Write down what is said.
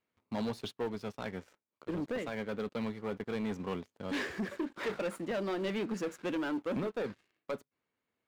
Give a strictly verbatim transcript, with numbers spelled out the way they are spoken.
Mamos išsprogusio sakęs. Rimtai? Sakė, kad rytoj mokykloje tikrai neis brolis. Tai, tai prasidėjo nuo nevykusių eksperimentų. Nu taip, pats